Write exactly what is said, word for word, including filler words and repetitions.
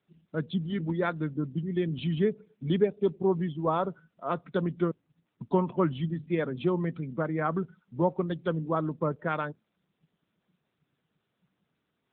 ci biir bu yàgg bi ñu leen jugé liberté provisoire ak tamit contrôle judiciaire géométrique variable bokk na tamit wàllu kaaraange